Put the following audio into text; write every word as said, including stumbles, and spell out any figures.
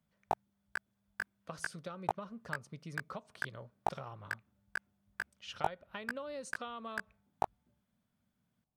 was du damit machen kannst mit diesem Kopfkino-Drama. Schreib ein neues Drama.